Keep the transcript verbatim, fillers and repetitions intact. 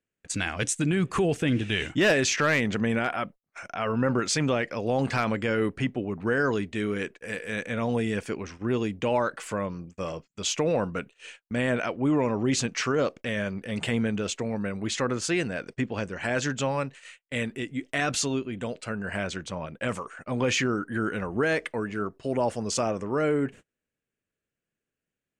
It's now. It's the new cool thing to do. Yeah, it's strange. I mean, I, I I remember it seemed like a long time ago people would rarely do it, and only if it was really dark from the, the storm. But man, we were on a recent trip and, and came into a storm, and we started seeing that, that people had their hazards on, and it, you absolutely don't turn your hazards on ever, unless you're, you're in a wreck or you're pulled off on the side of the road.